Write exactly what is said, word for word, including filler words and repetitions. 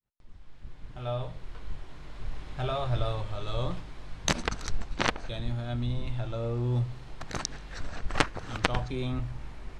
Hello, hello, hello, hello. Can you hear me? Hello. I'm talking.